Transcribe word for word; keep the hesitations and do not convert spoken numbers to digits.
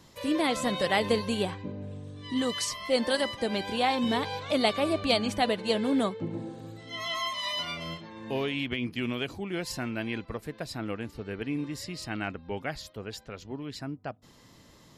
Cina El Santoral del Día. Lux, Centro de Optometría Emma, en la calle Pianista Verdión uno. Hoy, veintiuno de julio, es San Daniel Profeta, San Lorenzo de Brindisi, San Arbogasto de Estrasburgo y Santa